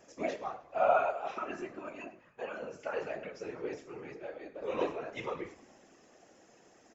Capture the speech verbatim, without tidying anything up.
Speech part. Uh, how does it go again? I know the styles and clips are wasteful ways by ways, but no, no, even before.